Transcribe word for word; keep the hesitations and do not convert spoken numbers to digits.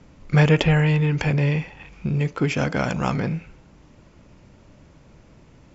Mediterranean penne, nikujaga and ramen.